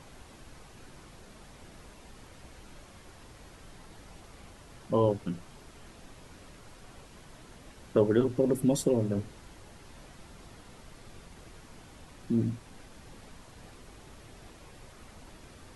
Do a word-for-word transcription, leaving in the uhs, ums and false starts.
اه. طب ليه بتاخده في مصر ولا إيه؟ مم.